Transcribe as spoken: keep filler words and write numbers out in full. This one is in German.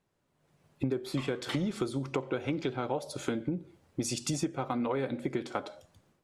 In der Psychiatrie versucht Doktor Henkel herauszufinden, wie sich diese Paranoia entwickelt hat.